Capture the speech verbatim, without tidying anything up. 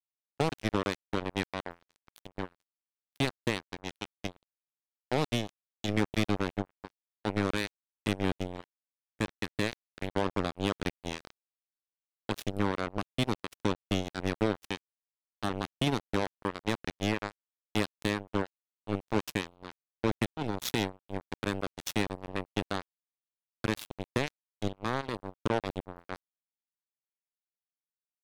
Porgi l'orecchio alle mie parole, Signore, stia attento ai miei sospiri. Odi il mio grido d'aiuto, o mio Re e mio Dio, perché a te rivolgo la mia preghiera. O Signore, al mattino ti ascolti la mia voce, al mattino ti offro la mia preghiera e attendo un tuo cenno, poiché tu non sei un Dio che prenda piacere nell'impietà. Presso di te il male non trova dimora.